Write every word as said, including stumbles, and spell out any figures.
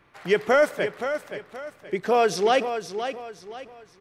You're perfect. You're perfect. Because like, because like, like